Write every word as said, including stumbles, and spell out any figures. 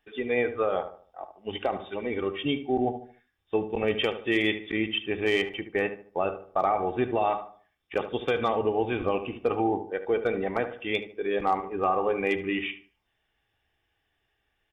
Třetiny z říkám silných ročníků, jsou to nejčastěji tři, čtyři či pět let stará vozidla. Často se jedná o dovozy z velkých trhů, jako je ten německý, který je nám i zároveň nejblíž.